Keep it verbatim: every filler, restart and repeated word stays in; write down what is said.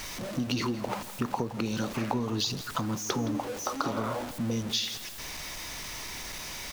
y'igihugu yo kongera ubworozi amatungo akaba menshi